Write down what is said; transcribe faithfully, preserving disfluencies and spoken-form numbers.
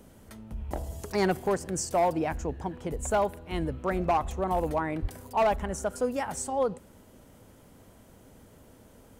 and of course install the actual pump kit itself and the brain box, run all the wiring, all that kind of stuff. So yeah, a solid